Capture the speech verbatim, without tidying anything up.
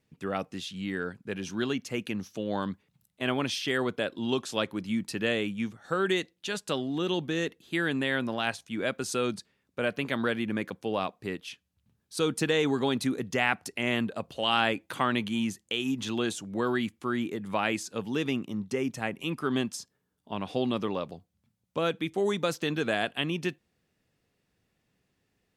throughout this year that has really taken form, and I want to share what that looks like with you today. You've heard it just a little bit here and there in the last few episodes, but I think I'm ready to make a full-out pitch. So today we're going to adapt and apply Carnegie's ageless, worry-free advice of living in day-tide increments on a whole nother level. But before we bust into that, I need to